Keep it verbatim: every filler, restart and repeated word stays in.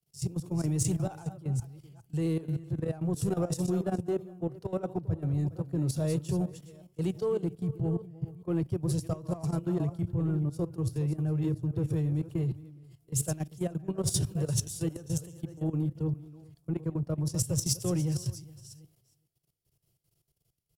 Hicimos con Jaime Silva, a quien le, le damos un abrazo muy grande por todo el acompañamiento que nos ha hecho él y todo el equipo con el que hemos estado trabajando y el equipo de nosotros de Diana Uribe punto F M, que están aquí algunos de las estrellas de este equipo bonito con el que contamos estas historias.